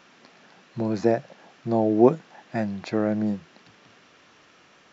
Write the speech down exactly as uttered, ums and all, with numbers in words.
Mozell Norwood and Jeremiah